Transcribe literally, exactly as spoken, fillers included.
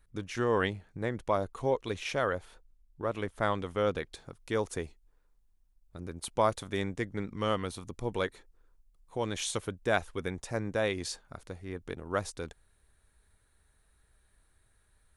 The jury, named by a courtly sheriff, readily found a verdict of guilty, and in spite of the indignant murmurs of the public, Cornish suffered death within ten days after he had been arrested.